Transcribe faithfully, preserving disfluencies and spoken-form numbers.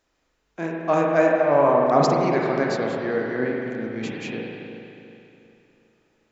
And I, I, um, I was thinking in the context of your your relationship.